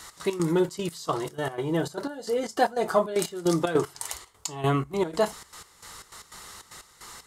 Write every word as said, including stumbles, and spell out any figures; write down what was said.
fucking motifs on it there, you know. So I don't know, it's definitely a combination of them both. Um, you know, definitely.